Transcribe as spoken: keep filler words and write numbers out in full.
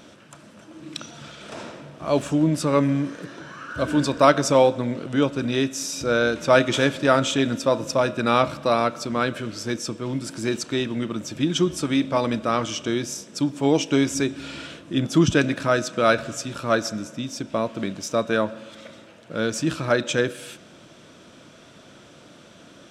Auf, unserem, auf unserer Tagesordnung würden jetzt äh, zwei Geschäfte anstehen, und zwar der zweite Nachtrag zum Einführungsgesetz zur Bundesgesetzgebung über den Zivilschutz sowie parlamentarische Stöße, zu Vorstöße im Zuständigkeitsbereich des Sicherheits- und Justizdepartements. Da der äh, Sicherheitschef